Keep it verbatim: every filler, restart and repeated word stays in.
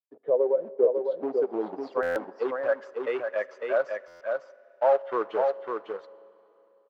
Colorway, colorway, exclusively the strand, Apex, Apex, Apex, S, all for just, all for just